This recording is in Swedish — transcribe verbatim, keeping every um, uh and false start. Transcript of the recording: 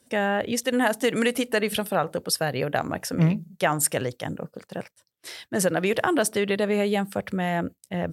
just i den här studien, men det tittade ju framförallt på Sverige och Danmark som mm. är ganska lika ändå kulturellt. Men sen har vi gjort andra studier där vi har jämfört med eh,